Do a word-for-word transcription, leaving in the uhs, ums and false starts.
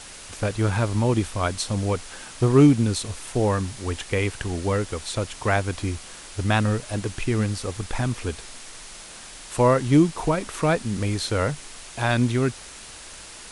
that you have modified somewhat the rudeness of form which gave to a work of such gravity the manner and appearance of a pamphlet. For you quite frightened me, sir, and your